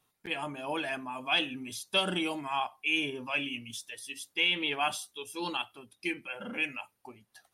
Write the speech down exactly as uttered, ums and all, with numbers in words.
Peame olema valmis tõrjuma e-valimiste süsteemi vastu suunatud küberrünnakuid.